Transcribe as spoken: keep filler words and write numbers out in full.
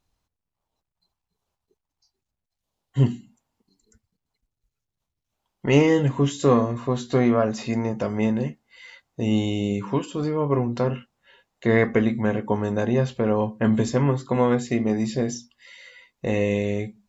Bien, justo, justo iba al cine también, ¿eh? Y justo te iba a preguntar qué peli me recomendarías, pero empecemos. ¿Cómo ves si me dices eh,